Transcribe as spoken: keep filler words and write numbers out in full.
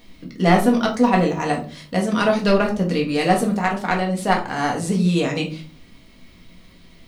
لازم أطلع للعلن، لازم أروح دورات تدريبية، لازم أتعرف على نساء زيي يعني